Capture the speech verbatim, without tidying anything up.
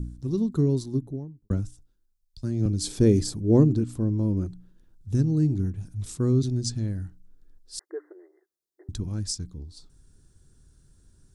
The little girl's lukewarm breath, playing on his face, warmed it for a moment, then lingered and froze in his hair, stiffening into icicles.